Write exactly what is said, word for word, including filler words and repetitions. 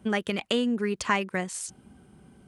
like an angry tigress.